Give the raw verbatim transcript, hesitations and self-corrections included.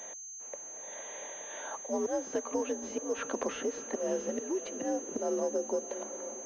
У нас закружит зимушка пушистая, заберу тебя на Новый год.